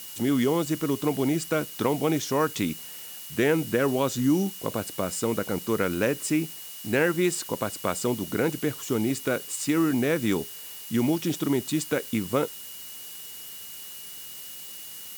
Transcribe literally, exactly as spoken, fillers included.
dois mil e onze, pelo trombonista Trombone Shorty. Then There Was You, com a participação da cantora Letzi. Nervous, com a participação do grande percussionista Cyril Neville e o multi-instrumentista Ivan